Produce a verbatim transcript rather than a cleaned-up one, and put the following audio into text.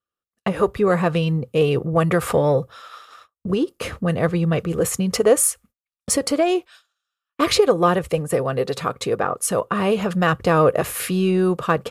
I hope you are having a wonderful week whenever you might be listening to this. So today, I actually had a lot of things I wanted to talk to you about. So I have mapped out a few podcasts